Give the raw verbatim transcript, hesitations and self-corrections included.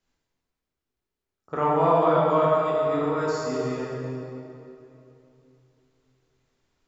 кровавая барыня первая серия